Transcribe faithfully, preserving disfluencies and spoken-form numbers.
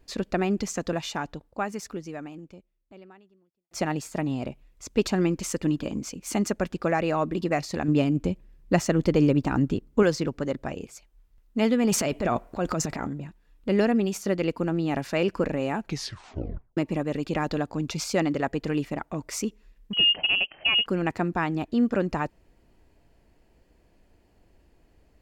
Sfruttamento è stato lasciato quasi esclusivamente nelle mani di multinazionali straniere, specialmente statunitensi, senza particolari obblighi verso l'ambiente, la salute degli abitanti o lo sviluppo del paese. Nel duemilasei però qualcosa cambia. L'allora ministro dell'economia Rafael Correa, che si fu per aver ritirato la concessione della petrolifera Oxy, con una campagna improntata